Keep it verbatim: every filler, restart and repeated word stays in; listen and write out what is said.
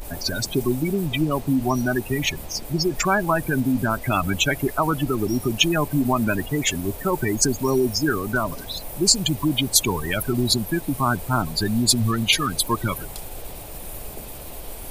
access to the leading G L P one medications. Visit try life M D dot com and check your eligibility for G L P one medication with copays as low as zero dollars. Listen to Bridget's story after losing fifty-five pounds and using her insurance for coverage.